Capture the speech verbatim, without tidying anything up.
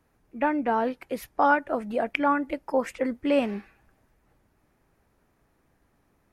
Dundalk is part of the Atlantic Coastal Plain.